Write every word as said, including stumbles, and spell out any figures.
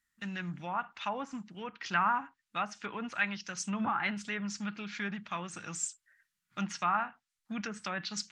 in dem Wort Pausenbrot klar, was für uns eigentlich das Nummer eins Lebensmittel für die Pause ist. Und zwar gutes deutsches